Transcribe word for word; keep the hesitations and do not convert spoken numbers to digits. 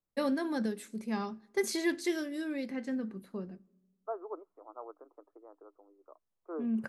没有那么的出挑。但其实这个 Yuri 他真的不错的。那如果你喜欢他，我真挺推荐这个综艺的。就是嗯，